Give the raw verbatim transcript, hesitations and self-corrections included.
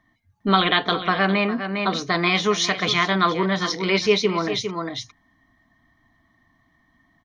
Malgrat el pagament, els danesos saquejaren algunes esglésies i monestirs.